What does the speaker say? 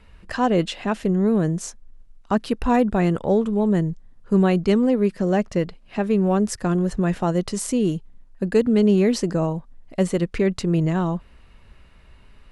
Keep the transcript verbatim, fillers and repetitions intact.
cottage half in ruins, occupied by an old woman whom I dimly recollected having once gone with my father to see, a good many years ago, as it appeared to me now.